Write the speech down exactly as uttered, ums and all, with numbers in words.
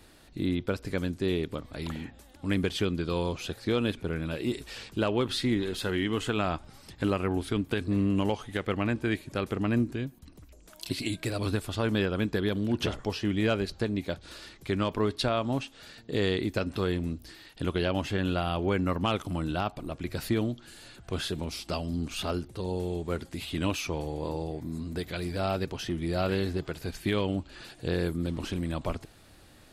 y prácticamente, bueno, hay una inversión de dos secciones, pero en la, y la web sí, o sea, vivimos en la, en la revolución tecnológica permanente, digital permanente, y quedamos desfasados inmediatamente. Había muchas claro. posibilidades técnicas que no aprovechábamos, eh, y tanto en, en lo que llamamos en la web normal como en la app, la aplicación, pues hemos dado un salto vertiginoso de calidad, de posibilidades, de percepción. Eh, hemos eliminado parte.